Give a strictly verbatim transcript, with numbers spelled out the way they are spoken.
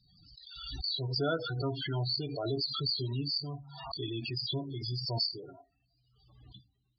Son théâtre est influencé par l'expressionnisme et les questions existentielles.